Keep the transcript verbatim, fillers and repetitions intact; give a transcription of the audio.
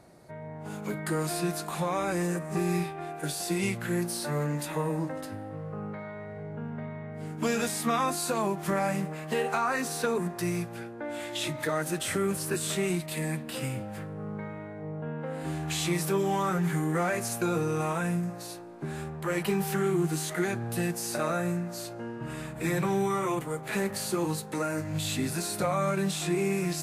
But girl sits quietly, her secrets untold, with a smile so bright and eyes so deep. She guards the truths that she can't keep. She's the one who writes the lines, breaking through the scripted signs. In a world where pixels blend, she's the start and she's